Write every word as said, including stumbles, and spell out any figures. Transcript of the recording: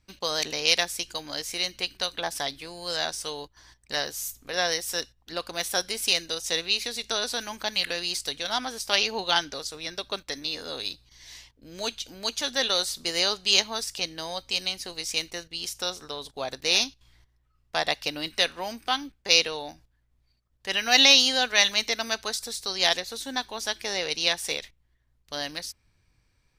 tiempo de leer así como decir en TikTok las ayudas o las, ¿verdad? Es, eh, lo que me estás diciendo, servicios y todo eso nunca ni lo he visto. Yo nada más estoy ahí jugando, subiendo contenido y much- muchos de los videos viejos que no tienen suficientes vistos los guardé para que no interrumpan, pero pero no he leído, realmente no me he puesto a estudiar. Eso es una cosa que debería hacer. Poderme